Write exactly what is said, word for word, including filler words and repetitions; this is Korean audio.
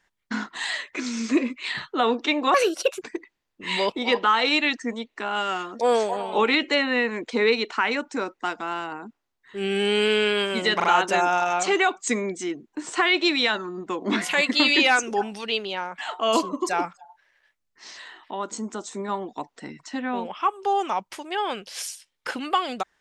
근데 나 웃긴 거 이게 뭐? 이게 나이를 드니까 어, 어. 어릴 때는 계획이 다이어트였다가 음, 이제 맞아. 나는 체력 증진, 살기 위한 운동. 살기 위한 몸부림이야. 어. 진짜. 어, 진짜 중요한 것 같아. 체력. 어, 한 번 아프면 금방 나.